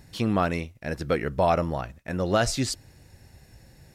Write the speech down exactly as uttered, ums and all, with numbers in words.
making money and it's about your bottom line. And the less you